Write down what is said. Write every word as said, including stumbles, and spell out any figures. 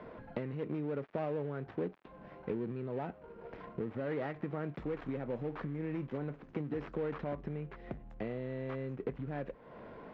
and hit me with a follow on Twitch. It would mean a lot. We're very active on Twitch. We have a whole community. Join the fucking Discord. Talk to me. And if you have